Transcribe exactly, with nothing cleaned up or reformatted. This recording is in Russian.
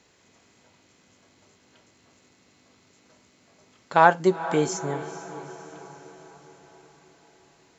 cardi песня